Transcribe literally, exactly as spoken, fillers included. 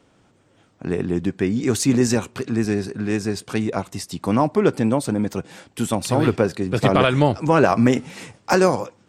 Les, les deux pays, et aussi les, les, les esprits artistiques. On a un peu la tendance à les mettre tous ensemble. Oui, parce qu'ils parce parlent, parlent allemand. Voilà, mais alors,